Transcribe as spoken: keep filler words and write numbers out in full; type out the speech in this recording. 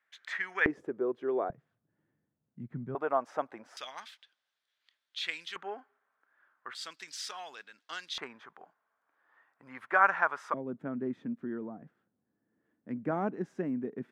There's two ways to build your life. You can build it on something soft, changeable, or something solid and unchangeable. And you've got to have a solid foundation for your life. And God is saying that if